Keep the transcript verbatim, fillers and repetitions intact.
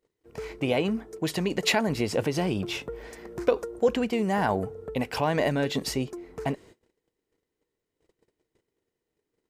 The aim was to meet the challenges of his age. But what do we do now in a climate emergency